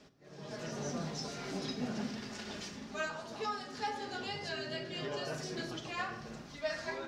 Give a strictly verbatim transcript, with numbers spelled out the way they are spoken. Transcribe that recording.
Voilà, en tout cas, on est très honorés d'accueillir Justin Mazuka, qui va être